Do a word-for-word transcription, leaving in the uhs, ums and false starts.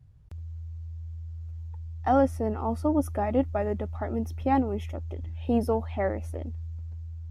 Ellison also was guided by the department's piano instructor, Hazel Harrison.